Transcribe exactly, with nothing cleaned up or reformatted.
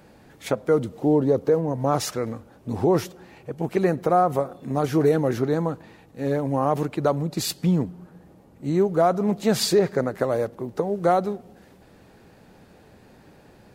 chapéu de couro e até uma máscara no, no rosto, é porque ele entrava na jurema. A jurema é uma árvore que dá muito espinho. E o gado não tinha cerca naquela época. Então o gado